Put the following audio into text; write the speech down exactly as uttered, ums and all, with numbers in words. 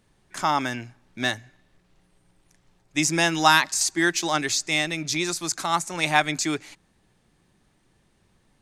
common men. These men lacked spiritual understanding. Jesus was constantly having to